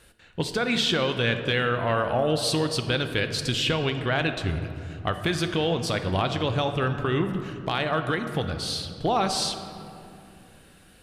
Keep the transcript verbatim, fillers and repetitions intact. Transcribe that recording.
Well, studies show that there are all sorts of benefits to showing gratitude. Our physical and psychological health are improved by our gratefulness. Plus,